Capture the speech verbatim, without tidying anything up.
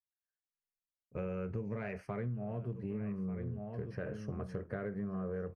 Eh, dovrei fare in modo di, non- cioè, cioè, insomma, cercare di non avere